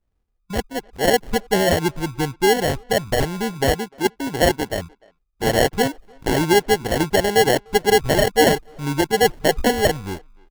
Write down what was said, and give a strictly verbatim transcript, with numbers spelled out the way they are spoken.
Maksud saya hari পর্যন্ত রাস্তা bandage বাড়ি করতে ভয় পেতাম, আর এখন হাইওয়েতে গাড়ি চালানো রাস্তা করে ফেলার পর নিজেকে বেশ স্যাটাল লাগছে।